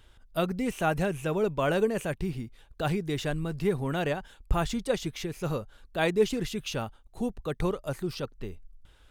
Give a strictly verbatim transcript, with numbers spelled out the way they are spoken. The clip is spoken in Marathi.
अगदी साध्या जवळ बाळगण्यासाठीही काही देशांमध्ये होणाऱ्या फाशीच्या शिक्षेसह कायदेशीर शिक्षा खूप कठोर असू शकते.